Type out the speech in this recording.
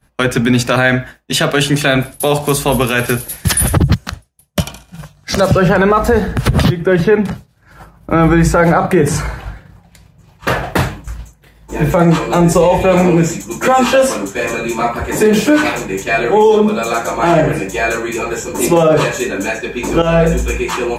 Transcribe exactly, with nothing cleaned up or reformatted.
Heute bin ich daheim. Ich habe euch einen kleinen Bauchkurs vorbereitet. Schnappt euch eine Matte, legt euch hin und dann würde ich sagen, ab geht's. Wir fangen an zur Aufwärmung mit Crunches, zehn Stück und eins, zwei, drei,